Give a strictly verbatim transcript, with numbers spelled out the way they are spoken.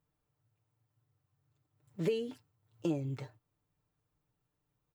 The end.